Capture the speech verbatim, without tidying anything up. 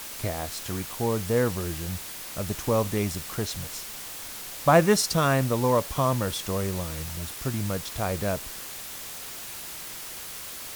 cast to record their version of the twelve Days of Christmas. By this time, the Laura Palmer storyline was pretty much tied up.